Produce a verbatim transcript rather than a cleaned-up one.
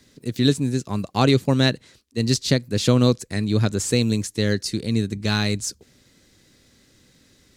If you're listening to this on the audio format, then just check the show notes and you'll have the same links there to any of the guides.